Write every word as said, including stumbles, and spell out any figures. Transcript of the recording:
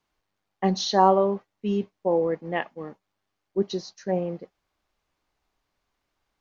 and shallow feed-forward network which is trained